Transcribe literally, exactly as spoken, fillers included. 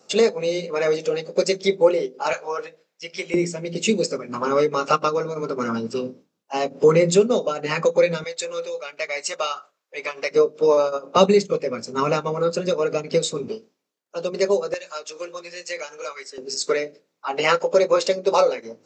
আসলে উনি মানে ওই যে টনি কাকুর যে কি বলে আর ওর যে কি লিরিক্স আমি কিছুই বুঝতে পারি না, মানে ওই মাথা পাগল মতো মনে হয় যে আহ, বোনের জন্য বা নেহা কক্করের নামের জন্য তো ও গানটা গাইছে বা ওই গানটা কেউ পাবলিশ করতে পারছে, না হলে আমার মনে হচ্ছে না যে ওর গান কেউ শুনবে। আর তুমি দেখো ওদের আহ, যুগলবন্দিতে যে গানগুলো হয়েছে বিশেষ করে আর নেহা কক্করের ভয়েসটা কিন্তু ভালো লাগে।